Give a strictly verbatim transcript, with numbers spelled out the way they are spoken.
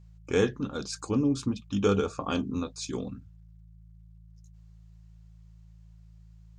gelten als Gründungsmitglieder der Vereinten Nationen.